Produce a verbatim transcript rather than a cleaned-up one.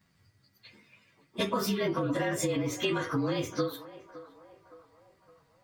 Es posible encontrarse en esquemas como estos